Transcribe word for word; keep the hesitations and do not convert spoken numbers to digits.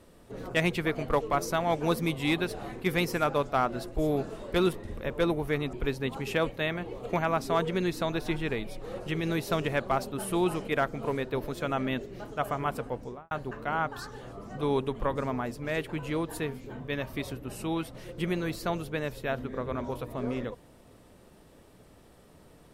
E a gente vê com preocupação algumas medidas que vêm sendo adotadas por, pelos, é, pelo governo do presidente Michel Temer com relação à diminuição desses direitos. Diminuição de repasse do SUS, o que irá comprometer o funcionamento da farmácia popular, do CAPS, do, do programa Mais Médico e de outros benefícios do SUS, diminuição dos beneficiários do programa Bolsa Família.